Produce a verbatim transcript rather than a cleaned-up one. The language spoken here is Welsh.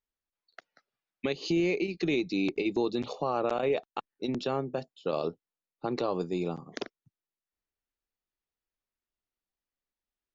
Mae hi ei gredu ei fod yn chwarae ar injan betrol pan gafodd ei ladd.